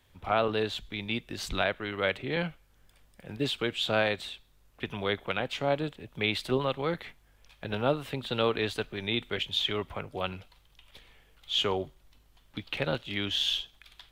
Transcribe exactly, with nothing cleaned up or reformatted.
compile this. We need this library right here. And this website didn't work when I tried it. It may still not work. And another thing to note is that we need version zero point one. So we cannot use